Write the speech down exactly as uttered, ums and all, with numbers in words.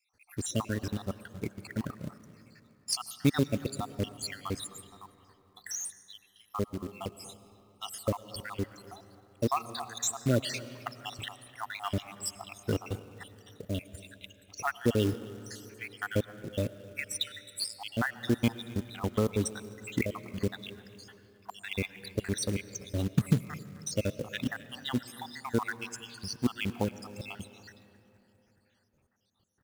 For some reason, I like to be chemical. Even if it's not like it's nice. A lot of times, it's not much. Really, but actually, you know, where was the yeah, but there's something um, so yeah, it's really important.